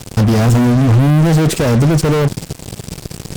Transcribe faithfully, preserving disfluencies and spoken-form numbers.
अब यार हम ये सोच के आए थे कि चलो